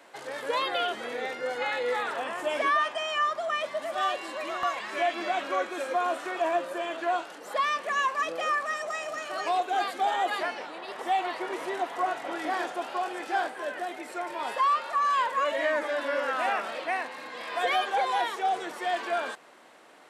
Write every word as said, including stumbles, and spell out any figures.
Sandy! Sandy, all the way to the right, sweetheart! Sandy, back towards the smile, straight ahead, Sandra! Sandra, right there, wait, wait, wait, wait! Hold that smile! Sandra, can we see the front, please? Just the front of your chest there, thank you so much! Sandra! Right here, Sandra! Right over that left shoulder, Sandra!